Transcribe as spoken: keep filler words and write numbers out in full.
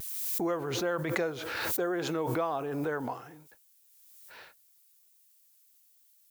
whoever's there, because there is no God in their mind.